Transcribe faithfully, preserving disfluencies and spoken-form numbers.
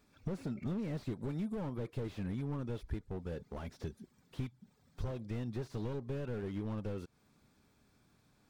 Listen, let me ask you, when you go on vacation, are you one of those people that likes to keep plugged in just a little bit, or are you one of those